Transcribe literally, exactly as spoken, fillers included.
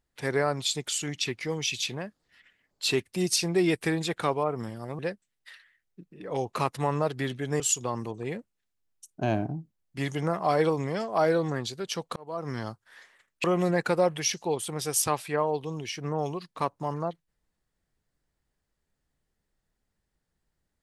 tereyağının içindeki suyu çekiyormuş içine. Çektiği için de yeterince kabarmıyor. Anladın mı? O katmanlar birbirine sudan dolayı Ee, birbirinden ayrılmıyor. Ayrılmayınca da çok kabarmıyor. Oranı ne kadar düşük olsa, mesela saf yağ olduğunu düşün, ne olur? Katmanlar